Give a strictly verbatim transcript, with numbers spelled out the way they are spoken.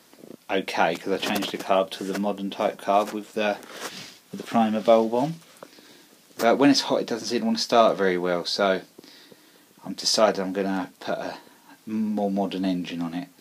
okay, because I changed the carb to the modern type carb with the, with the primer bulb on. But when it's hot it doesn't seem to want to start very well, so I'm decided I'm going to put a more modern engine on it.